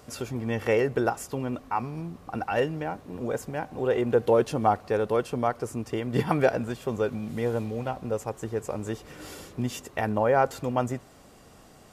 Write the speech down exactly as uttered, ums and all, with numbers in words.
zwischen generell Belastungen am, an allen Märkten, U S-Märkten oder eben der deutsche Markt? Ja, der deutsche Markt ist ein Thema, die haben wir an sich schon seit mehreren Monaten. Das hat sich jetzt an sich nicht erneuert. Nur man sieht